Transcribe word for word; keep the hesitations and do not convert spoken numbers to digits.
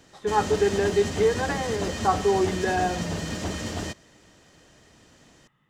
Del, del genere è stato il